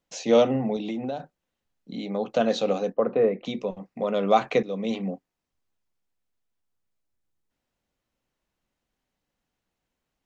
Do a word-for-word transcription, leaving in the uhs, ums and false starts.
muy linda y me gustan eso, los deportes de equipo. Bueno, el básquet lo mismo.